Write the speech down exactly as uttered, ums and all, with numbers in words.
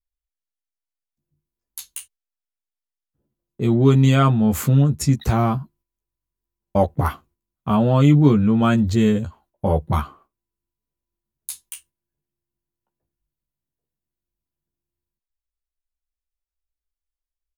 Èwo ni a mọ̀ fún títa ọ̀pà? Àwọn Ìgbò ló máa ń jẹ ọ̀pà.